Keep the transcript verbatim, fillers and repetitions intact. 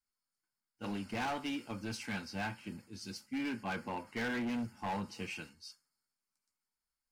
The legality of this transaction is disputed by Bulgarian politicians.